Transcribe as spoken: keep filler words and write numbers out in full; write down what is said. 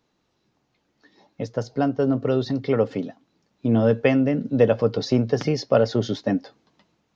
Estas plantas no producen clorofila, y no dependen de la fotosíntesis para su sustento.